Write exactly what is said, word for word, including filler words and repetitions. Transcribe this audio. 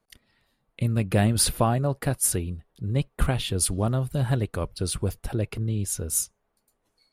In the game's final cutscene, Nick crashes one of the helicopters with telekinesis.